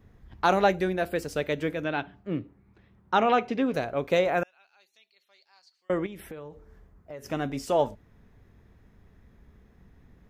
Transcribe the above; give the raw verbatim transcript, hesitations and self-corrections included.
I don't like doing that fist. It's like I drink and then I, mm. I don't like to do that, okay? And then I think if I ask for a refill, it's gonna be solved.